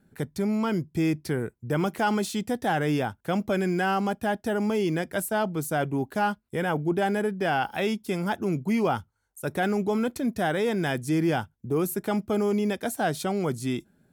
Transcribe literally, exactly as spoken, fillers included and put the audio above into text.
Katun man fetur da makamashi ta tarayya, kamfanin na matatar mai na ƙasa bisa doka yana gudanar da aikin haɗin gwiwa tsakanin gwamnatin tarayyar Najeriya da wasu kamfanoni na ƙasashen waje.